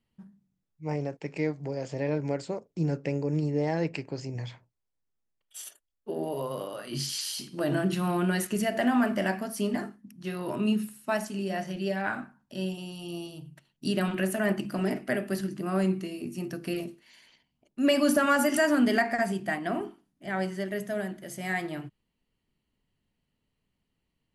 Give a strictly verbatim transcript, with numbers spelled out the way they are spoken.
Imagínate que voy a hacer el almuerzo y no tengo ni idea de qué cocinar. Uy, bueno, yo no es que sea tan amante de la cocina. Yo, mi facilidad sería eh, ir a un restaurante y comer, pero pues últimamente siento que me gusta más el sazón de la casita, ¿no? A veces el restaurante hace daño.